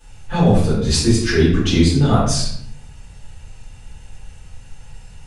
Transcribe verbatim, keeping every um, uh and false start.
How often does this tree produce nuts?